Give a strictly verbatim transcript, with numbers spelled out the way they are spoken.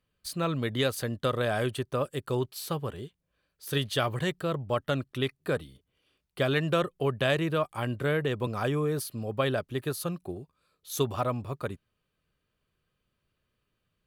National media ସେଣ୍ଟରରେ ଆୟୋଜିତ ଏକ ଉତ୍ସବରେ ଶ୍ରୀ ଜାଭଡେକର ବଟନ୍ କ୍ଲିକ୍ କରି କ୍ୟାଲେଣ୍ଡର ଓ ଡାଏରୀର ଆଣ୍ଡ୍ରଏଡ୍ ଏବଂ ଆଇ.ଓ.ଏସ୍. ମୋବାଇଲ୍ ଆପ୍ଲିକେସନ୍‌କୁ ଶୁଭାରମ୍ଭ କରି